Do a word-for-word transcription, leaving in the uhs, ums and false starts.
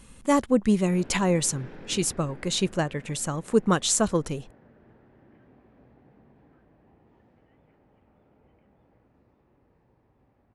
That would be very tiresome, she spoke as she flattered herself with much subtlety.